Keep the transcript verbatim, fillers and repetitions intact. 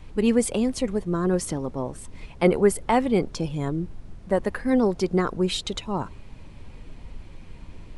but he was answered with monosyllables, and it was evident to him that the colonel did not wish to talk.